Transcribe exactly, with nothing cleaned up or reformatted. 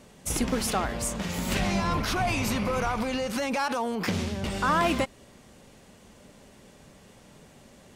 Superstars. Say I'm crazy, but I really think I don't care. I bet